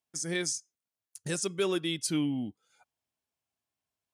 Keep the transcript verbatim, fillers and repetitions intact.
his his ability to